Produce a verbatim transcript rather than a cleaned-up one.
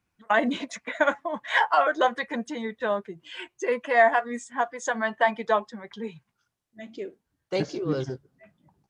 I need to go. I would love to continue talking. Take care. Happy, happy summer, and thank you, Doctor McLean. Thank you. Thank you, Liz.